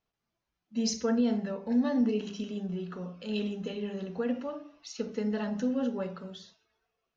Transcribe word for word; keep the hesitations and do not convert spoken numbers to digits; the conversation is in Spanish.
Disponiendo un mandril cilíndrico en el interior del cuerpo, se obtendrán tubos huecos.